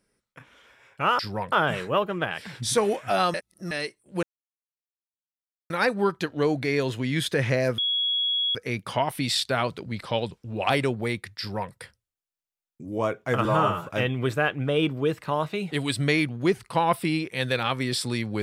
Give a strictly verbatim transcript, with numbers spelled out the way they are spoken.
Hi, drunk. Hi, welcome back. So, um, when I worked at Rogue Ales, we used to have a coffee stout that we called Wide Awake Drunk. What I uh-huh. love. I, and was that made with coffee? It was made with coffee, and then obviously with